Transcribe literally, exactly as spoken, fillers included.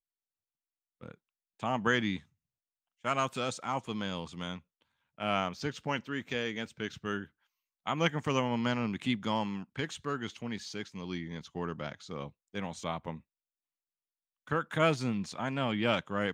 But Tom Brady, shout out to us alpha males, man. Um, six point three K against Pittsburgh. I'm looking for the momentum to keep going. Pittsburgh is twenty-sixth in the league against quarterbacks, so they don't stop them. Kirk Cousins, I know, yuck, right?